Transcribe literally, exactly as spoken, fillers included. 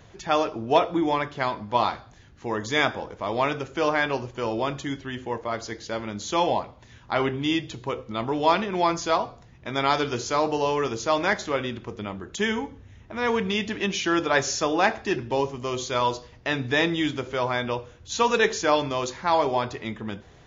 tell it what we want to count by. For example, if I wanted the fill handle to fill one, two, three, four, five, six, seven, and so on, I would need to put number one in one cell, and then either the cell below it or the cell next to it, I need to put the number two, and then I would need to ensure that I selected both of those cells and then use the fill handle so that Excel knows how I want to increment.